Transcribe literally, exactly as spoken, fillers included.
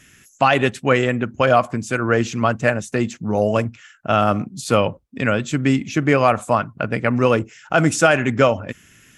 fight its way into playoff consideration. Montana State's rolling. Um, so, you know, it should be, should be a lot of fun. I think I'm really, I'm excited to go.